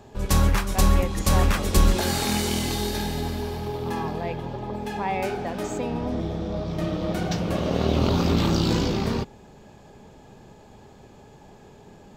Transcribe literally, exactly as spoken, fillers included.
target seven. Uh, like fire dancing.